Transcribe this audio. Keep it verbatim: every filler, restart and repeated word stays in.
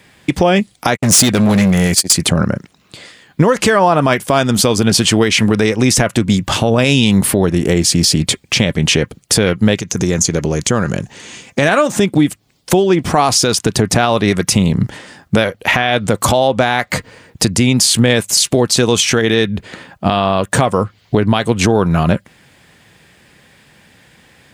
play, I can see them winning the A C C tournament. North Carolina might find themselves in a situation where they at least have to be playing for the A C C t- championship to make it to the N C double A tournament. And I don't think we've fully processed the totality of a team that had the callback to Dean Smith Sports Illustrated uh, cover with Michael Jordan on it.